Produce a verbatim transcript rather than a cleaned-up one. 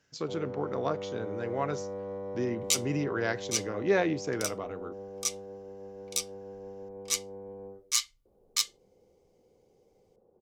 such an important election, and they want us, the immediate reaction to go, yeah, you say that about every.